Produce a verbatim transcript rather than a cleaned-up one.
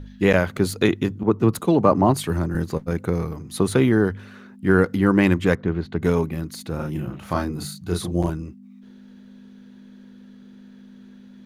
Yeah, 'cause it it what what's cool about Monster Hunter is like, um, so say your your your main objective is to go against, uh, you know, to find this this one